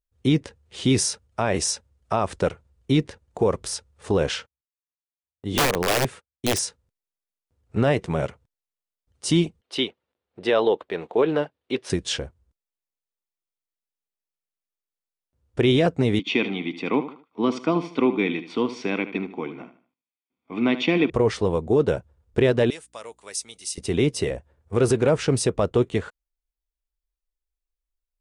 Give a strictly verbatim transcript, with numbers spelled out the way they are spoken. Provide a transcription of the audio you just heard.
It, his, eyes, after, it, corpse, flesh. Your life is nightmare. Ти, ти. Диалог Пинкольна и Цитше. Приятный вечерний ветерок ласкал строгое лицо сэра Пинкольна. В начале прошлого года, преодолев порог восьмидесятилетия, в разыгравшемся потоке